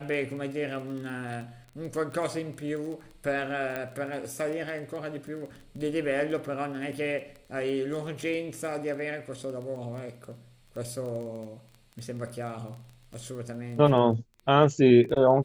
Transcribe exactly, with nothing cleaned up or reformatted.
beh, come dire, un, un qualcosa in più per, per salire ancora di più di livello, però non è che hai l'urgenza di avere questo lavoro, ecco, questo mi sembra chiaro, assolutamente. No, no, anzi, eh, ho